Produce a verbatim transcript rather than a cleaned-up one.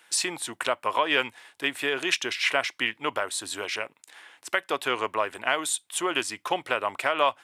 hin zu Klappereien, die für ein richtig schlecht Bild nur bausen sorgen. Spektateure bleiben aus, zuhlen sie komplett am Keller,